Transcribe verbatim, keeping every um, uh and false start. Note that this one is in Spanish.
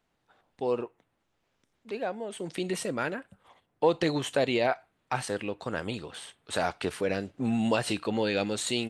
por, digamos, un fin de semana? ¿O te gustaría hacerlo con amigos? O sea, que fueran mm, así como, digamos,